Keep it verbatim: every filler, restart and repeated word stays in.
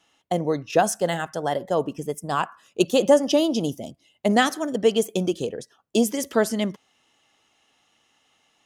And we're just going to have to let it go because it's not, it, can't, it doesn't change anything. And that's one of the biggest indicators. Is this person in